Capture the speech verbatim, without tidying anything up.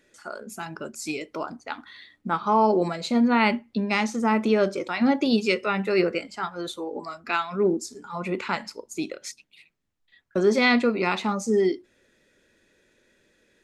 成三个阶段这样。然后我们现在应该是在第二阶段，因为第一阶段就有点像是说我们刚入职然后去探索自己的兴趣，可是现在就比较像是